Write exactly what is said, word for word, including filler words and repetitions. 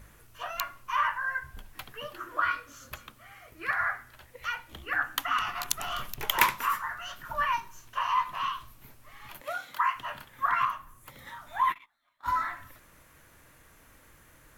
can't ever be quenched. Your, your fantasies can't ever be quenched, can they? You freaking brats! What on?